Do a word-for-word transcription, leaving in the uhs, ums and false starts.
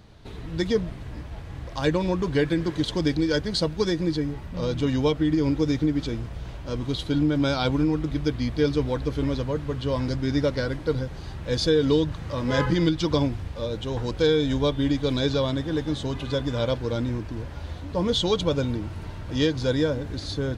देखिए, I don't want to get into किसको देखनी, आई थिंक सबको देखनी चाहिए, uh, जो युवा पीढ़ी है उनको देखनी भी चाहिए, बिकॉज uh, फिल्म में मैं I wouldn't want to give the details of what the film is about, but जो अंगद बेदी का कैरेक्टर है, ऐसे लोग uh, मैं भी मिल चुका हूँ uh, जो होते हैं युवा पीढ़ी को नए ज़माने के, लेकिन सोच विचार की धारा पुरानी होती है, तो हमें सोच बदलनी है, ये एक ज़रिया है, इससे